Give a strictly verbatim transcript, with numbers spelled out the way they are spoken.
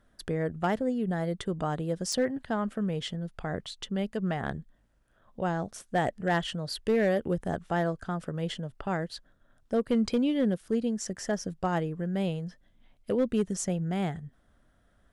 spirit vitally united to a body of a certain conformation of parts to make a man, whilst that rational spirit with that vital conformation of parts, though continued in a fleeting successive body, remains, it will be the same man.